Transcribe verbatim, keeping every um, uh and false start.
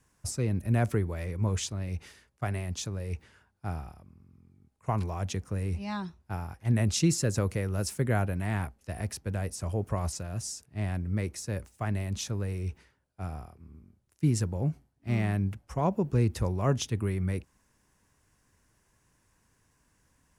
in, in every way, emotionally, financially, um, chronologically. Yeah. Uh, and then she says, okay, let's figure out an app that expedites the whole process and makes it financially um, feasible mm. and probably to a large degree make